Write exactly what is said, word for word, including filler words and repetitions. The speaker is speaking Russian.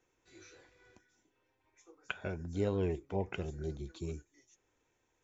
как делают покер для детей